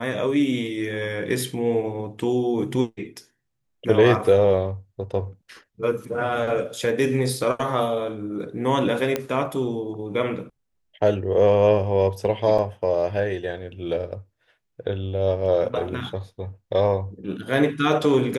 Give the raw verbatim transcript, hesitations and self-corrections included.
معايا قوي. آه، اسمه تو تو ليت، لو توليت، عارف. اه آه، طب. الواد ده شددني الصراحة، نوع الأغاني بتاعته جامدة. حلو، اه هو بصراحة فهايل يعني ال ال لا، الشخص ده اه الأغاني بتاعته